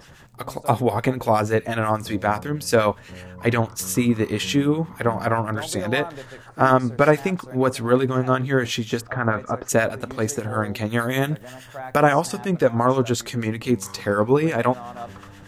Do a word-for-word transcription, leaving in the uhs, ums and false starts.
a, a walk-in closet and an ensuite bathroom, so I don't see the issue. I don't I don't understand it. Um, but I think what's really going on here is she's just kind of upset at the place that her and Kenya are in. But I also think that Marlo just communicates terribly. I don't